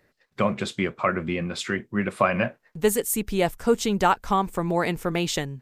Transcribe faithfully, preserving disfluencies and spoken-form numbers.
Don't just be a part of the industry, redefine it. Visit c p f coaching dot com for more information.